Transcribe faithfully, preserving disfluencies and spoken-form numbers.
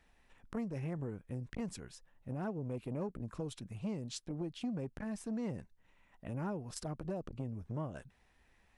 Bring the hammer and pincers, and I will make an opening close to the hinge through which you may pass them in, and I will stop it up again with mud.